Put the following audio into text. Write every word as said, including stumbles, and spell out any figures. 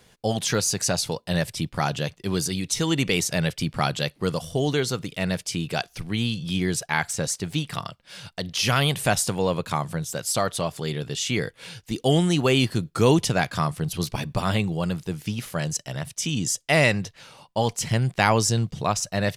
ultra successful N F T project. It was a utility-based N F T project where the holders of the N F T got three years access to VeeCon, a giant festival of a conference that starts off later this year. The only way you could go to that conference was by buying one of the VeeFriends N F Ts, and all ten thousand plus N F